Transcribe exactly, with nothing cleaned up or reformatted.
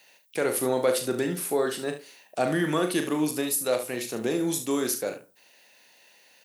Cara, foi uma batida bem forte, né? A minha irmã quebrou os dentes da frente também, os dois, cara.